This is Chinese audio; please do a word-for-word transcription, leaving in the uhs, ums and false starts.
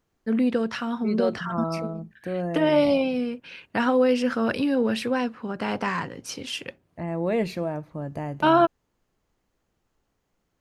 那绿豆汤、红豆绿豆汤之类的。汤，对，对，然后我也是和，因为我是外婆带大的，其实。哎，我也是外婆带大。